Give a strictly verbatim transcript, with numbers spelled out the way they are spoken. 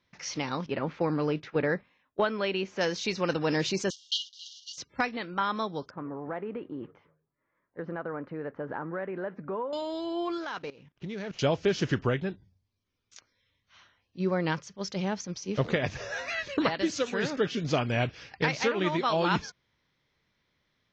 X now, you know, formerly Twitter. One lady says, she's one of the winners, she says, pregnant mama will come ready to eat. There's another one, too, that says, I'm ready, let's go, lobby. Can you have shellfish if you're pregnant? You are not supposed to have some seafood. Okay. There might that be some true. restrictions on that. And I, certainly I don't know the about all lobster.